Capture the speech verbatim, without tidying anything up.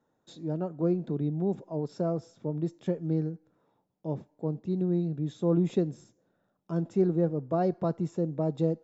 we are not going to remove ourselves from this treadmill of continuing resolutions until we have a bipartisan budget